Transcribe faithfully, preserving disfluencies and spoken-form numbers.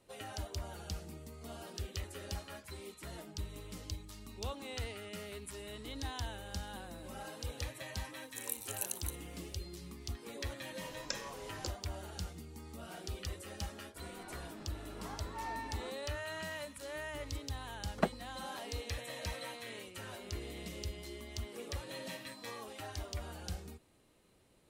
Wongenzeni na waniletela matwitambe iwonelele moya wami waniletela matwitambe enzeni na mina iwonelele moya wami